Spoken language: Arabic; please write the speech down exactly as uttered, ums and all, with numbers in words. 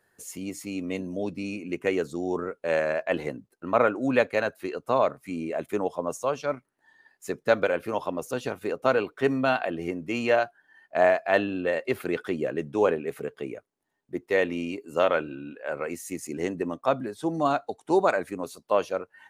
السيسي من مودي لكي يزور الهند. المرة الأولى كانت في إطار في ألفين وخمسة عشر سبتمبر ألفين وخمسة عشر في إطار القمة الهندية الإفريقية للدول الإفريقية. بالتالي زار الرئيس السيسي الهند من قبل، ثم أكتوبر ألفين وستة عشر